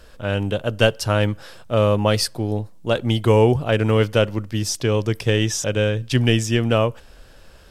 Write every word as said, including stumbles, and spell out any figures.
And at that time, uh, my school let me go. I don't know if that would be still the case at a gymnasium now.